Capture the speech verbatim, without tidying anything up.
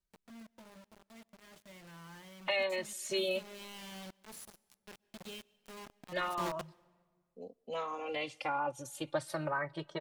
Appunto, a me piaceva, e invece Eh mi sì, piace questo super biglietto, non lo so. no, no, non è il caso. Sì, poi sembra anche che